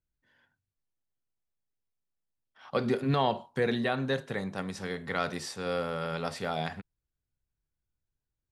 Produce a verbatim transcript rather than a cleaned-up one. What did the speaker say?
Oddio, no, per gli under trenta mi sa che è gratis, eh, la S I A E.